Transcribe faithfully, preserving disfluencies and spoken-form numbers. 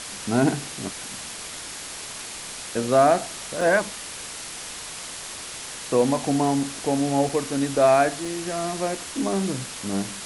né? Exato. É, toma como uma, como uma oportunidade e já vai acostumando, né?